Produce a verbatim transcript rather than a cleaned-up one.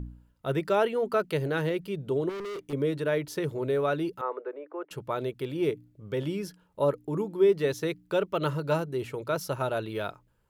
अधिकारियों का कहना है कि दोनों ने इमेज राइट से होने वाली आमदनी को छुपाने के लिए बेलीज़ और उरुग्वे जैसे कर पनाहगाह देशों का सहारा लिया।